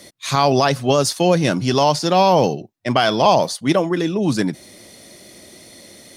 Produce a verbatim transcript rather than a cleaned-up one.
how life was for him. He lost it all. And by loss, we don't really lose anything.